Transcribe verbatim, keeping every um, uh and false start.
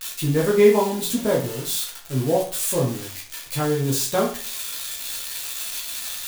He never gave alms to beggars, and walked firmly, carrying a stout